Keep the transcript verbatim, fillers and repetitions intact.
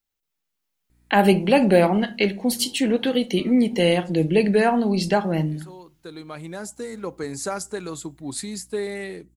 Avec Blackburn, elle constitue l'autorité unitaire de Blackburn with Darwen. ¿Te lo imaginaste, lo pensaste, lo supusiste?